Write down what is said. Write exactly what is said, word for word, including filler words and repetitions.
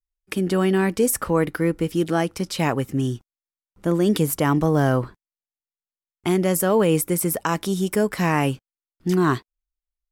You can join our Discord group if you'd like to chat with me. The link is down below. And as always, this is Akihiko Kai. Mwah.